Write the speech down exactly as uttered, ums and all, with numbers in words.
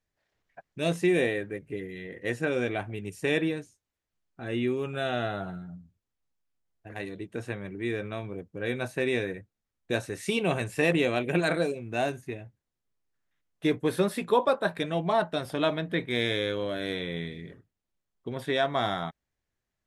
No, sí, de, de que esa de las miniseries, hay una, ay, ahorita se me olvida el nombre, pero hay una serie de, de asesinos en serie, valga la redundancia, que pues son psicópatas que no matan, solamente que, eh, ¿cómo se llama?